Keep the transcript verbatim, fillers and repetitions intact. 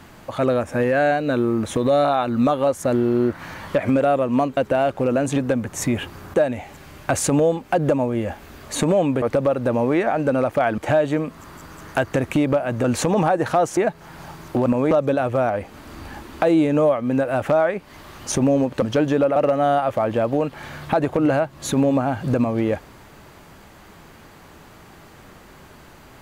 الغثيان، الصداع، المغص، احمرار المنطقة، تآكل الأنسجة جدا بتسير. ثاني السموم الدموية، سموم تعتبر دموية عندنا الأفاعي تهاجم التركيبة. السموم هذه خاصية ودموية بالأفاعي، أي نوع من الأفاعي سمومه مجلجلة، الأرنة، أفعى الجابون، هذه كلها سمومها دموية.